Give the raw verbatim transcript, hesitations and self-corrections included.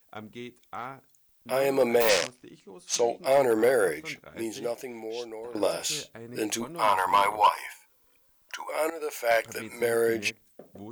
I am a man, so honor marriage means nothing more nor less than to honor my wife, to honor the fact that marriage